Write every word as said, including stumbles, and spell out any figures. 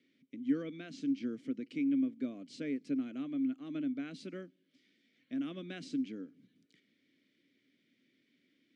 And you're a messenger for the kingdom of God. Say it tonight. I'm an, I'm an ambassador, and I'm a messenger